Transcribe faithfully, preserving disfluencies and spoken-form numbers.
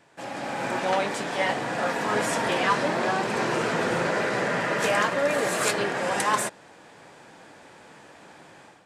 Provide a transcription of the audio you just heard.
We're going to get our first gathering. Gathering is getting glass.